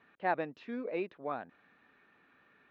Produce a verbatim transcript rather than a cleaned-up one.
Cabin two eight one.